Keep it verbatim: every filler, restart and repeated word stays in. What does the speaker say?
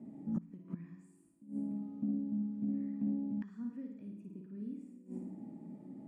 of the grass. one hundred eighty degrees